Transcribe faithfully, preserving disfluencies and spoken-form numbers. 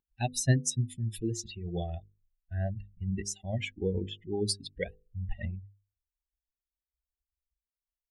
absents him from felicity a while, and in this harsh world draws his breath in pain.